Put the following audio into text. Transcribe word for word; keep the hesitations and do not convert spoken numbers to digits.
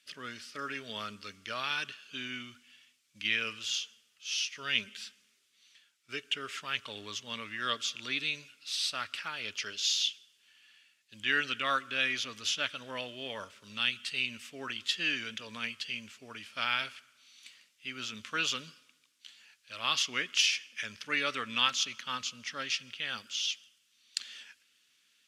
through thirty-one, the God who gives strength. Viktor Frankl was one of Europe's leading psychiatrists. And during the dark days of the Second World War, from nineteen forty-two until nineteen forty-five, he was in prison at Auschwitz and three other Nazi concentration camps.